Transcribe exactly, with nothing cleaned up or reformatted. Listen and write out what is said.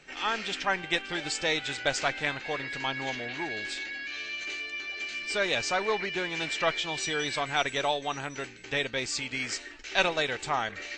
I'm just trying to get through the stage as best I can according to my normal rules. So yes, I will be doing an instructional series on how to get all one hundred database C Ds at a later time.